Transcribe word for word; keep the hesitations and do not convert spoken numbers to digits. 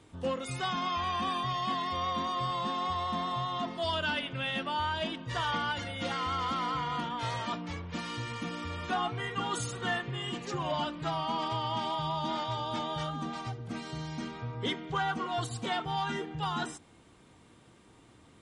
Por Zamora y Nueva Italia, caminos de Michoacán y pueblos que voy pasando.